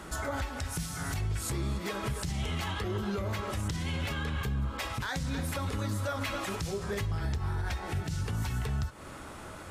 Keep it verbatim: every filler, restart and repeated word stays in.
Oh Lord, I need some wisdom to open my eyes.